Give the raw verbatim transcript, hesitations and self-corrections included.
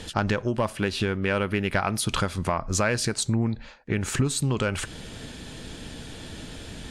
an der Oberfläche mehr oder weniger anzutreffen war. Sei es jetzt nun in Flüssen oder in